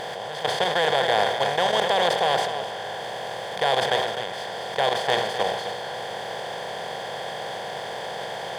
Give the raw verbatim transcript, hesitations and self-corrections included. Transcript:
What's so great about God? When no one thought it was possible, God was making peace. God was saving souls.